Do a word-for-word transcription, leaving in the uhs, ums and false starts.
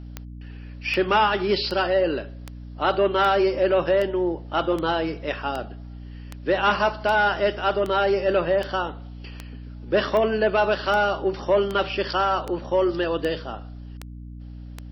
שמע ישראל, אדוני אלוהינו, אדוני אחד. ואהבת את אדוני אלוהיך בכל לבבך ובכל נפשך ובכל מאודיך.